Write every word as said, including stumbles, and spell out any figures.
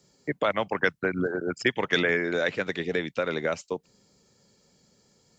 Sí, pa, ¿no? Porque te- le- sí, porque le- hay gente que quiere evitar el gasto.